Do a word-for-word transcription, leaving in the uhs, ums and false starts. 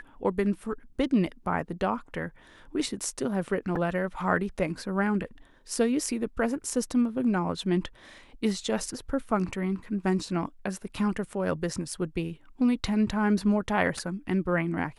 or been forbidden it by the doctor, we should still have written a letter of hearty thanks around it. So you see, the present system of acknowledgment is just as perfunctory and conventional as the counterfoil business would be, only ten times more tiresome and brain-racking.